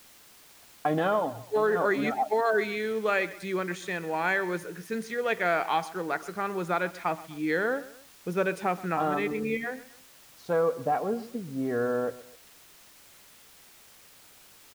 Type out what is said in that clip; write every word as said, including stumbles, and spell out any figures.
I know. Or are you, or are you like, do you understand why? Or was, since you're like a Oscar lexicon, was that a tough year? Was that a tough nominating um, year? So that was the year